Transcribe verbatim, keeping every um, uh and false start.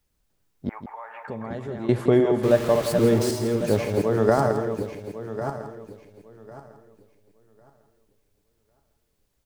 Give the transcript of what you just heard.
E o código que eu mais joguei foi o Black Ops dois. Já chegou a jogar? Já chegou a jogar?